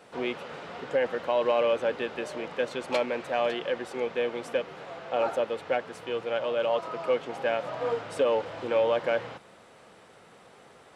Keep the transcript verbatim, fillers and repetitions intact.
week preparing for Colorado as I did this week. That's just my mentality every single day when we step out outside those practice fields, and I owe that all to the coaching staff. So, you know, like I